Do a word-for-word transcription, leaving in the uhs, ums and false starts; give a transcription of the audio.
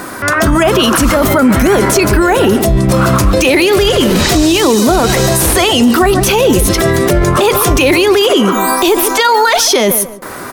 Ready to go from good to great. Dairy Lee. New look, same great taste. It's Dairy Lee. It's delicious.